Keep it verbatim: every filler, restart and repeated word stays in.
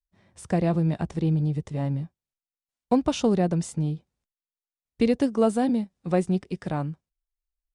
с корявыми от времени ветвями. Он пошел рядом с ней. Перед их глазами возник экран.